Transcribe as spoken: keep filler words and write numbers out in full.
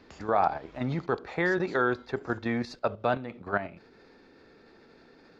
dry, and you prepare the earth to produce abundant grain.